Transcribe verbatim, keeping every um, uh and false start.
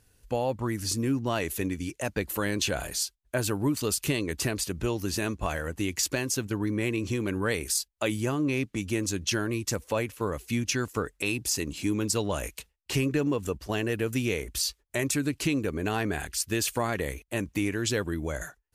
Ball breathes new life into the epic franchise. As a ruthless king attempts to build his empire at the expense of the remaining human race, a young ape begins a journey to fight for a future for apes and humans alike. Kingdom of the Planet of the Apes. Enter the kingdom in IMAX this Friday and theaters everywhere.